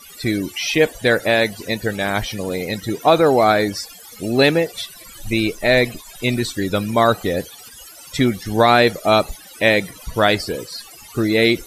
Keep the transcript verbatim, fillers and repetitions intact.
to ship their eggs internationally and to otherwise limit the egg industry, the market, to drive up egg prices, create